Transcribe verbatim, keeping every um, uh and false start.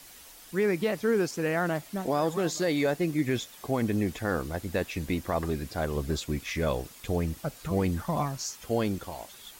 really get through this today, aren't I? Not well, I was going to say, you. I think you just coined a new term. I think that should be probably the title of this week's show. Toin, a toin, toin costs. Toin costs.